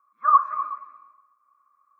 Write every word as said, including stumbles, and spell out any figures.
Yoshi!